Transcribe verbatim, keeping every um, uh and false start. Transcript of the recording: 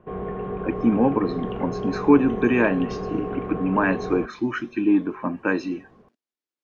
Таким образом, он снисходит до реальности и поднимает своих слушателей до фантазии.